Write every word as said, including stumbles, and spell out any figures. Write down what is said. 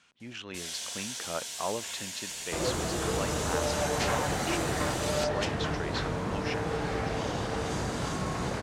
Usually is clean-cut, olive-tinted face with a light mask, slightest trace of emotion.